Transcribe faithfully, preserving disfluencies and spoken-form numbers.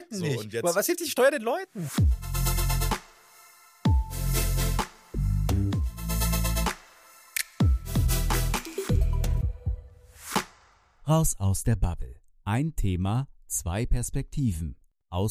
So, nicht. Und jetzt aber was hilft die Steuer den Leuten? Raus aus der Bubble. Ein Thema, zwei Perspektiven.